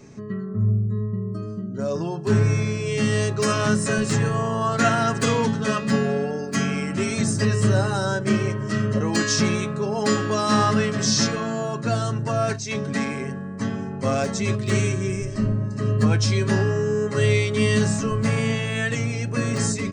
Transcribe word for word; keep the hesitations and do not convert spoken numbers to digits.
Голубые глаза озера вдруг наполнились слезами, ручейком палым щекам потекли, потекли. Почему мы не сумели быть всегда?